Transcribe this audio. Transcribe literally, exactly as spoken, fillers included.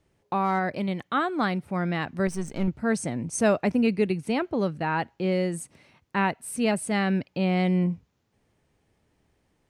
are in an online format versus in person. So I think a good example of that is at C S M in